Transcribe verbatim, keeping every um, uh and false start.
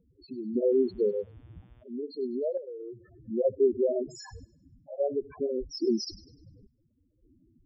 He knows there. And this yellow represents all the points in